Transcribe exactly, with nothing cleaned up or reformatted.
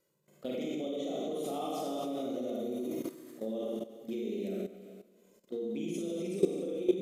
cutting polish आपको साफ साफ नजर आ रही है और ये एरिया तो बीस रत्ती से ऊपर की